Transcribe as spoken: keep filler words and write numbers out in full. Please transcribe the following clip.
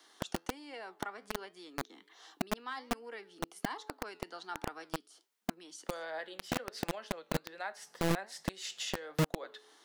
что ты проводила деньги. Минимальный уровень, ты знаешь, какой ты должна проводить в месяц? Ориентироваться можно вот на двенадцать-тринадцать тысяч в год.